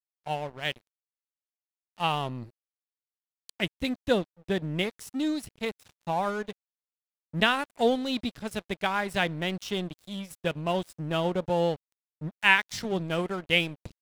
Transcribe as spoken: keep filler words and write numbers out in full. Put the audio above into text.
already. Um, I think the the Knicks news hits hard, not only because of the guys I mentioned. He's the most notable actual Notre Dame